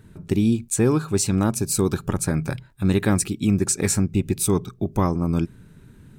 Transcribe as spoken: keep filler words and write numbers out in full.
три целых восемнадцать сотых процента. Американский индекс эс энд пи пятьсот упал на ноль